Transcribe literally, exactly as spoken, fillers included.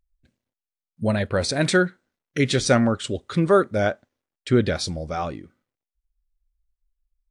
When I press enter, HSMWorks will convert that to a decimal value.